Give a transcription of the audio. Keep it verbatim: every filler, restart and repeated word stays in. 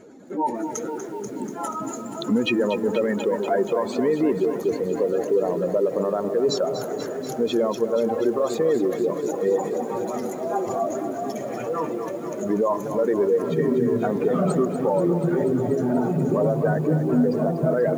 Noi ci diamo appuntamento ai prossimi video, questa mi inquadratura una bella panoramica di Sassari. Noi ci diamo appuntamento per i prossimi video e vi do l'arrivederci anche sul forum. Guardate anche questa ragazza.